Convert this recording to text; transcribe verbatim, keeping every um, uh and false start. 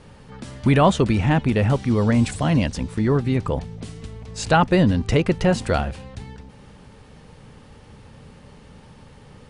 We'd also be happy to help you arrange financing for your vehicle. Stop in and take a test drive.